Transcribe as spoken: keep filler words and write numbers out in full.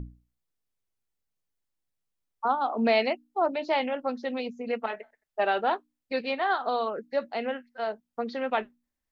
हाँ, मैंने तो हमेशा एनुअल फंक्शन में इसीलिए पार्टिसिपेट करा था, क्योंकि ना अ, जब एनुअल फंक्शन में